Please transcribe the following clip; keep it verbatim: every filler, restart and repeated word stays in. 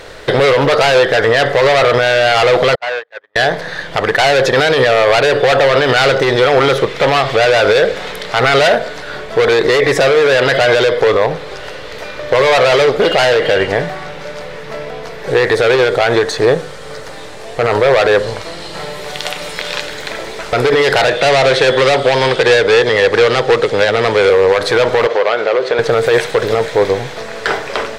ரொம்ப காய வைக்காதீங்க, புகை வர அளவுக்குலாம் காய வைக்காதீங்க. அப்படி காய வச்சிங்கன்னா நீங்கள் வரைய போட்ட உடனே மேலே தீஞ்சிடும், உள்ளே சுத்தமாக வேகாது. அதனால் ஒரு எயிட்டி சதவீதம் எண்ணெய் காய்ஞ்சாலே போதும், புகை வர்ற அளவுக்கு காய வைக்காதீங்க. எயிட்டி சதவீதம் காஞ்சிடுச்சு. இப்போ நம்ம வடைய போகிறோம். வந்து நீங்கள் கரெக்டாக வர ஷேப்பில் தான் போடணுன்னு கிடையாது, நீங்கள் எப்படி வேணால் போட்டுக்கோங்க. ஏன்னா நம்ம உடச்சி தான் போட போகிறோம். இந்த அளவு சின்ன சின்ன சைஸ் போட்டிங்கன்னா போதும்.